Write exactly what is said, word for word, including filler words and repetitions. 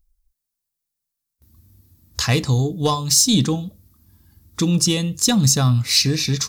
抬头望隙中，中间将相时时处。